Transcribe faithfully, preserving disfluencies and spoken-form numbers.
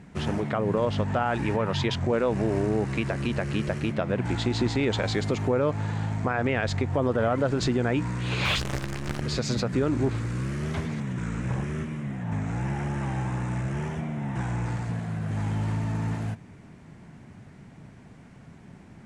pues es muy caluroso, tal, y bueno, si es cuero, uh, quita, quita, quita, quita, derpi, sí, sí, sí, o sea, si esto es cuero, madre mía, es que cuando te levantas del sillón ahí, esa sensación, uff.